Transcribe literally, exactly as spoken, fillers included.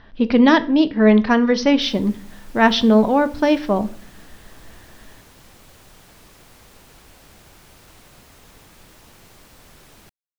He could not meet her in conversation, rational or playful.